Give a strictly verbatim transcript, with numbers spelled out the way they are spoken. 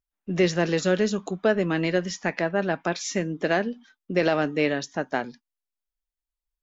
Des d'aleshores ocupa de manera destacada la part central de la bandera estatal.